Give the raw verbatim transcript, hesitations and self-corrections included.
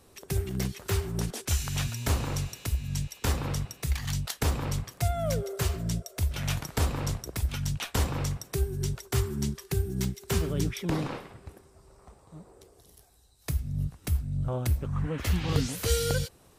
내가 육십 년. 아, 이렇게 큰 걸 처음 보는데.